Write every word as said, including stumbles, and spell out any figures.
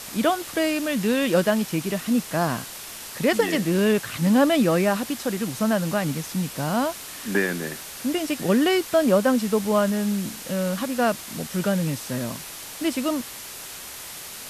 이런 프레임을 늘 여당이 제기를 하니까 그래서 예. 이제 늘 가능하면 여야 합의 처리를 우선하는 거 아니겠습니까? 네네. 근데 이제 원래 있던 여당 지도부와는 어, 합의가 뭐 불가능했어요. 근데 지금